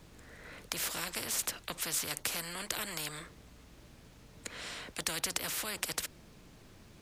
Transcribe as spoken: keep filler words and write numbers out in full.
Die Frage ist, ob wir sie erkennen und annehmen. Bedeutet Erfolg etwa